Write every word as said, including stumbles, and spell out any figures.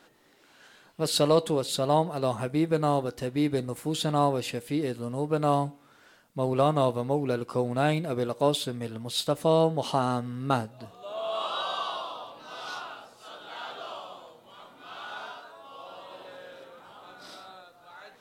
و الصلاة و السلام علی حبیبنا و طبیب نفوسنا و شفیع ذنوبنا مولانا و مولا الکونین ابی القاسم المصطفى محمد.